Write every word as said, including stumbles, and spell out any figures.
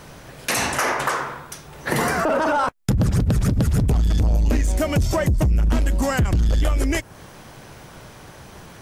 Police coming straight from the underground. Young Nick.